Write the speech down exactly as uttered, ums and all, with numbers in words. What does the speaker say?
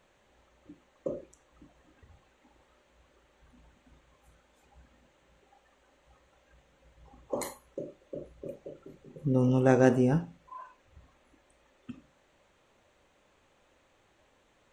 दोनों लगा दिया।